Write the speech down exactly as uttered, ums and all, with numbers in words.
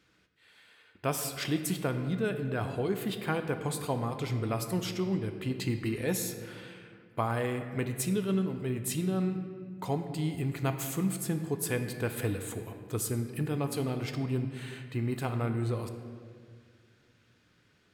Das schlägt sich dann nieder in der Häufigkeit der posttraumatischen Belastungsstörung, der P T B S. Bei Medizinerinnen und Medizinern kommt die in knapp fünfzehn Prozent der Fälle vor. Das sind internationale Studien, die Meta-Analyse aus